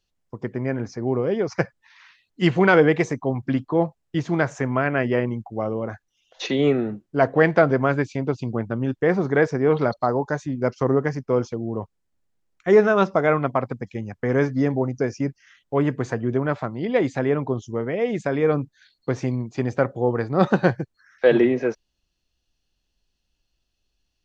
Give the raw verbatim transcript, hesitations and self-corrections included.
porque tenían el seguro de ellos. Y fue una bebé que se complicó, hizo una semana ya en incubadora. Chin. La cuentan de más de ciento cincuenta mil pesos, gracias a Dios la pagó casi, la absorbió casi todo el seguro. Ellos nada más pagaron una parte pequeña, pero es bien bonito decir, oye, pues ayudé a una familia y salieron con su bebé y salieron pues sin, sin estar pobres, ¿no? Felices.